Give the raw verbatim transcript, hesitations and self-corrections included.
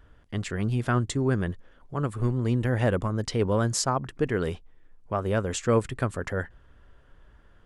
Entering, he found two women, one of whom leaned her head upon the table and sobbed bitterly, while the other strove to comfort her.